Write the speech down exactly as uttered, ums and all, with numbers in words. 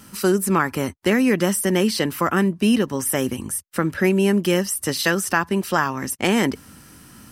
Foods Market. They're your destination for unbeatable savings, from premium gifts to show-stopping flowers and